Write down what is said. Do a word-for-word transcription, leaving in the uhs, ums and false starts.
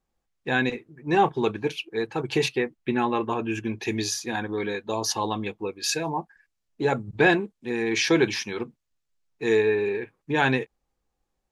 Yani ne yapılabilir? E, tabii keşke binalar daha düzgün, temiz, yani böyle daha sağlam yapılabilse ama ya ben e, şöyle düşünüyorum. E, yani